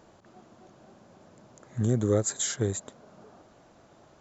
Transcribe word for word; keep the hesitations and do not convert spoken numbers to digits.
мне двадцать шесть